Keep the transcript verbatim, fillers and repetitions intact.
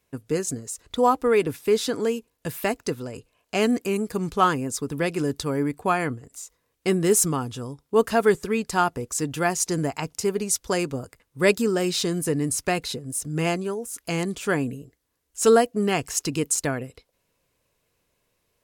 of business to operate efficiently, effectively, and in compliance with regulatory requirements. In this module, we'll cover three topics addressed in the Activities Playbook: regulations and inspections, manuals, and training. Select Next to get started.